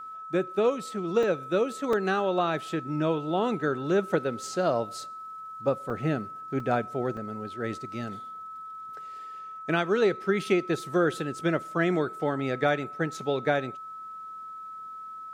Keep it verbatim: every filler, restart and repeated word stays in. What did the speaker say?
that those who live, those who are now alive, should no longer live for themselves, but for Him who died for them and was raised again. And I really appreciate this verse, and it's been a framework for me, a guiding principle, a guiding